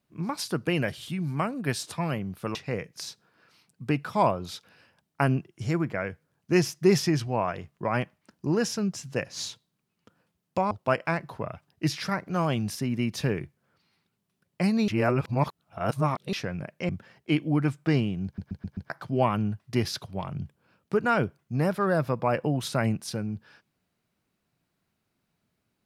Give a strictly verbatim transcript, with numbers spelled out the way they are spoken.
must have been a humongous time for hits because, and here we go, this this is why, right? Listen to this. Bar by Aqua is track nine, C D two. Any it would have been track one, disc one. But no, Never Ever by All Saints and